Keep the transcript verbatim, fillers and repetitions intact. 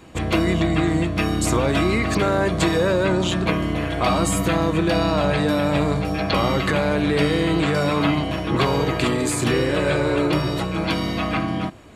Пыли своих надежд, оставляя поколениям горький след.